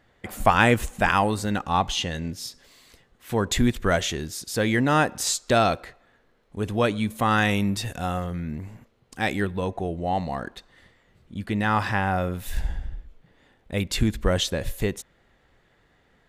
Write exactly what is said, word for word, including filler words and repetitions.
like five thousand options for toothbrushes. So you're not stuck with what you find um, at your local Walmart. You can now have a toothbrush that fits